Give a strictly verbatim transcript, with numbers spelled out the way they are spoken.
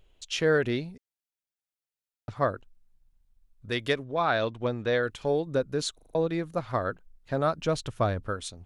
Charity of heart. They get wild when they are told that this quality of the heart cannot justify a person.